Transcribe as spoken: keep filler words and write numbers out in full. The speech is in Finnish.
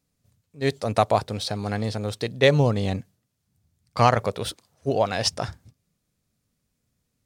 nyt on tapahtunut semmoinen niin sanotusti demonien karkotus huoneesta.